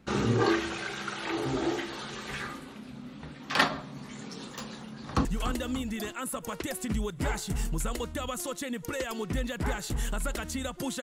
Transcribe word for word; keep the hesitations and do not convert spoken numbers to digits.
Mindine ansa pa testing you dashi Muzambo taba soche ni player mo danger dash Asaka chira pusha